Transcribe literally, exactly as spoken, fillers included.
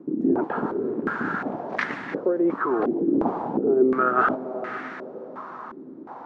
Yep. Pretty cool. I'm uh,